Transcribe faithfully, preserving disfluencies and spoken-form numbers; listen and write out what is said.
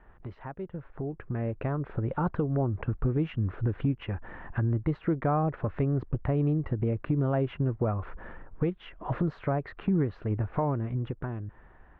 This habit of thought may account for the utter want of provision for the future, and the disregard for things pertaining to the accumulation of wealth, which often strikes curiously the foreigner in Japan.